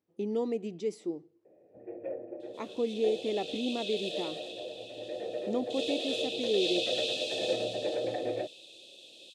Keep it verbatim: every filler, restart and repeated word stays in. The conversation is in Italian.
In nome di Gesù, accogliete la prima verità. Non potete sapere